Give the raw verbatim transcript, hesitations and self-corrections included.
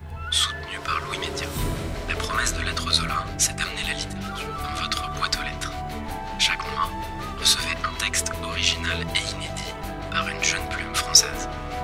Soutenu par Louis Média. La promesse de Lettres Zola, c'est d'amener la littérature dans votre boîte aux lettres. Chaque mois, recevez un texte original et inédit par une jeune plume française.